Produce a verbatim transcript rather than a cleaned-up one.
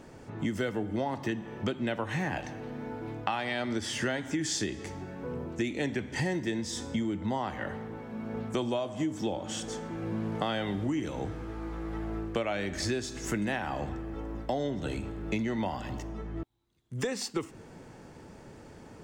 you've ever wanted but never had. I am the strength you seek, the independence you admire, the love you've lost. I am real, but I exist for now only in your mind. This the